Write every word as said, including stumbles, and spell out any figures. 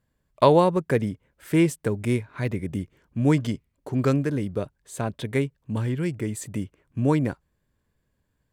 ꯑꯋꯥꯕ ꯀꯔꯤ ꯐꯦꯁ ꯇꯧꯒꯦ ꯍꯥꯏꯔꯒꯗꯤ ꯃꯣꯏꯒꯤ ꯈꯨꯡꯒꯪꯗ ꯂꯩꯕ ꯁꯥꯇ꯭ꯔꯒꯩ ꯃꯍꯩꯔꯣꯏꯒꯩꯁꯤꯗꯤ ꯃꯣꯏꯅ